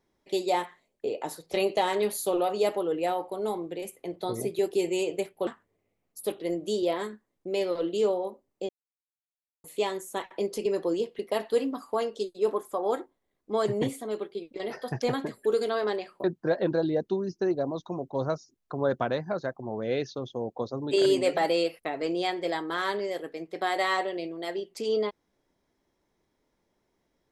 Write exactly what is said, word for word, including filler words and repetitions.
que ella eh, a sus treinta años solo había pololeado con hombres, entonces sí. Yo quedé descolada, sorprendida, me dolió, en confianza, entre que me podía explicar, tú eres más joven que yo, por favor, modernízame, porque yo en estos temas te juro que no me manejo. En, en realidad tuviste, digamos, como cosas como de pareja, o sea, como besos o cosas muy Sí, cariñosas. De pareja, venían de la mano y de repente pararon en una vitrina.